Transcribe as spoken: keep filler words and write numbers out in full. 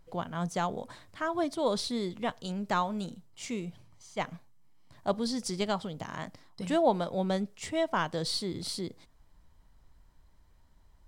馆，然后教我，他会做的是让引导你去想，而不是直接告诉你答案。我觉得我们我们缺乏的是是